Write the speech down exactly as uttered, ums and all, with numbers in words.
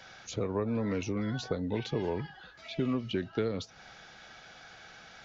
Observen només un instant qualsevol si un objecte està